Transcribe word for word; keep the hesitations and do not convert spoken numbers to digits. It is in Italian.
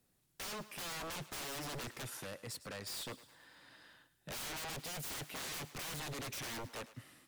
anche nel paese del caffè espresso. È una notizia che ho appreso di recente.